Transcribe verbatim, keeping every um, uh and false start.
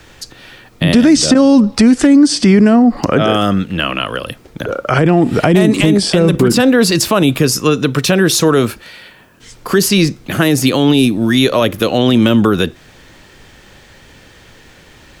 And, do they still uh, do things? Do you know? Um, no, not really. No. I don't. I didn't and, think and, so. And the but... Pretenders. It's funny because the, the Pretenders sort of. Chrissy Hines, the only real, like the only member that